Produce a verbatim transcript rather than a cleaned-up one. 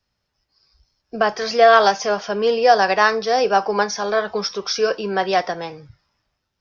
Va traslladar la seva família a la granja i va començar la reconstrucció immediatament.